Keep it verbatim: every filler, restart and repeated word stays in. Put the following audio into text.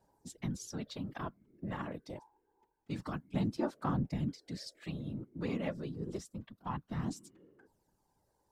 and switching up narrative. We've got plenty of content to stream wherever you're listening to podcasts.